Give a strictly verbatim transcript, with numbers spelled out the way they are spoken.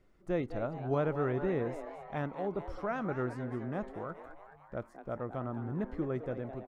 data, whatever it is, and all the parameters in your network that's, that are going to manipulate that input